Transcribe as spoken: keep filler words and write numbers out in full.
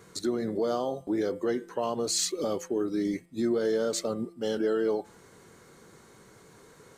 is doing well. We have great promise uh, for the U A S, unmanned aerial